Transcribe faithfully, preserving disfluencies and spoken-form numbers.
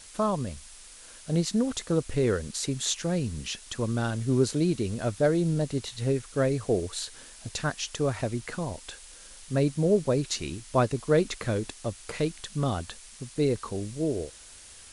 farming, and his nautical appearance seemed strange to a man who was leading a very meditative grey horse attached to a heavy cart, made more weighty by the great coat of caked mud the vehicle wore.